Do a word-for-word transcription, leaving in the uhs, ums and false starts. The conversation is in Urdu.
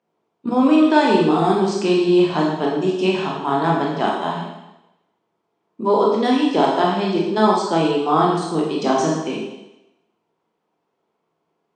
مومن کا ایمان اس کے لیے حد بندی کے ہم معنی بن جاتا ہے۔ وہ اتنا ہی جاتا ہے جتنا اس کا ایمان اس کو اجازت دے۔